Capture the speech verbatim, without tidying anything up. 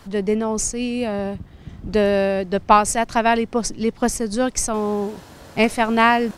de dénoncer, euh, de, de passer à travers les, les procédures qui sont infernales.